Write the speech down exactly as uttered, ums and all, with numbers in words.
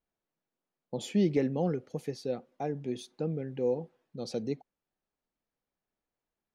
On suit également le professeur Albus Dumbledore dans sa découverte.